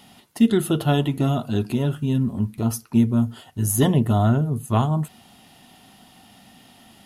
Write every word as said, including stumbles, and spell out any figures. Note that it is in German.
Titelverteidiger Algerien und Gastgeber Senegal waren